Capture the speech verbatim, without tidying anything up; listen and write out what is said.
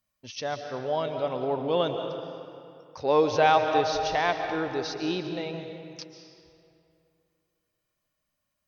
This is chapter one. Going to, Lord willing, close out this chapter this evening.